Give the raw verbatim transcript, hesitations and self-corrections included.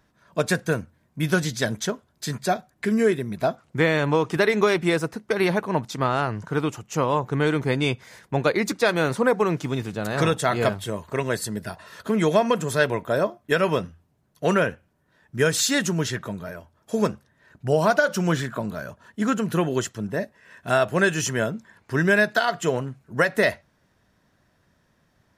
어쨌든 믿어지지 않죠? 진짜 금요일입니다. 네, 뭐 기다린 거에 비해서 특별히 할 건 없지만 그래도 좋죠. 금요일은 괜히 뭔가 일찍 자면 손해보는 기분이 들잖아요. 그렇죠. 아깝죠. 예. 그런 거 있습니다. 그럼 요거 한번 조사해 볼까요? 여러분, 오늘 몇 시에 주무실 건가요? 혹은 뭐 하다 주무실 건가요? 이거 좀 들어보고 싶은데 아, 보내주시면 불면에 딱 좋은 레떼